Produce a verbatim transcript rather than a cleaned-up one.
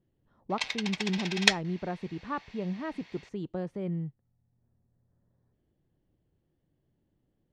วัคซีนจีนแผ่นดินใหญ่มีประสิทธิภาพเพียง ห้าสิบจุดสี่เปอร์เซ็นต์